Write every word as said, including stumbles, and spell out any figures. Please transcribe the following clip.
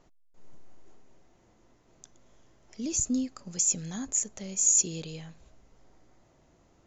лесник восемнадцатая серия